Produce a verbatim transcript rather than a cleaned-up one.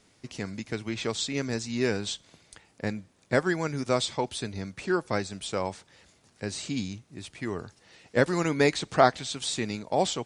like him, because we shall see him as he is. And everyone who thus hopes in him purifies himself as he is pure. Everyone who makes a practice of sinning also